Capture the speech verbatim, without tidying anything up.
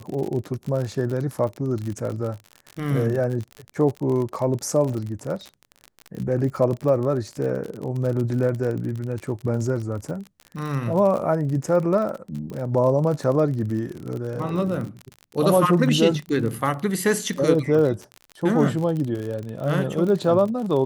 o oturtma şeyleri farklıdır gitarda. Hmm. Ee, yani çok kalıpsaldır gitar. Belli kalıplar var, işte o melodiler de birbirine çok benzer zaten. Hmm. Ama hani gitarla yani bağlama çalar gibi böyle. Anladım. O da farklı bir güzel... şey çıkıyordu. Farklı bir ses çıkıyordu. Evet evet. Çok Değil hoşuma mi? gidiyor yani. Aynen. Ha, öyle çalanlar da